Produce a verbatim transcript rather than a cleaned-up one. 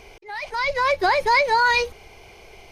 Rồi, rồi, rồi, rồi, rồi.